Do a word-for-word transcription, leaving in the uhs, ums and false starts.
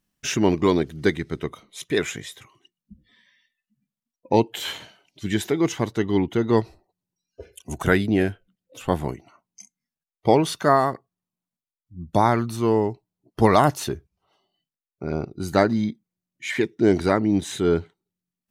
Szymon Glonek, D G P Talk z pierwszej strony. Od dwudziestego czwartego lutego w Ukrainie trwa wojna. Polska bardzo, Polacy zdali świetny egzamin z